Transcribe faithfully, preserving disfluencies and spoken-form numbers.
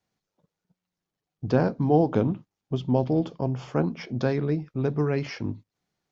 De Morgan was modeled on French daily Libération.